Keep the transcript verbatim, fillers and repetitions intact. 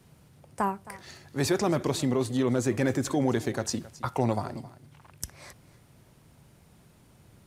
Tak. Vysvětleme prosím rozdíl mezi genetickou modifikací a klonováním.